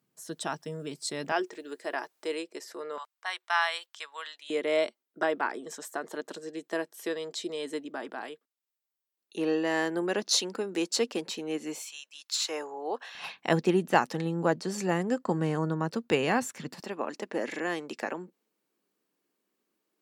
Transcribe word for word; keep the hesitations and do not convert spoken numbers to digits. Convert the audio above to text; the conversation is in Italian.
associato invece ad altri due caratteri che sono pai pai, che vuol dire bye bye, in sostanza la traslitterazione in cinese di bye bye. Il numero cinque invece, che in cinese si dice o, è utilizzato in linguaggio slang come onomatopea, scritto tre volte per indicare un